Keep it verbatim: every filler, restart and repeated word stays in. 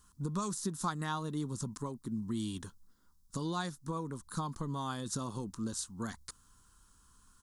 The boasted finality was a broken reed, the lifeboat of compromise a hopeless wreck.